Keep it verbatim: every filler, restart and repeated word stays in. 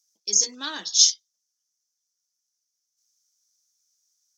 is in March.